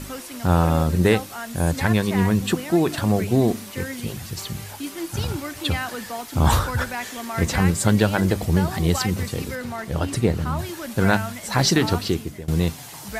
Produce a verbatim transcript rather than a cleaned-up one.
아, 근데 어, 장영희님은 축구 잠오구 이렇게 하셨습니다. 아, 좀, 어, 참 선정하는데 고민 많이 했습니다. 저희도 어떻게 해야 되나. 그러나 사실을 적시했기 때문에